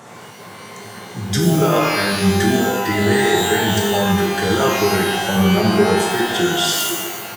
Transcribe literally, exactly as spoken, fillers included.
Dula and Du- Delay went on to collaborate on a number of pictures.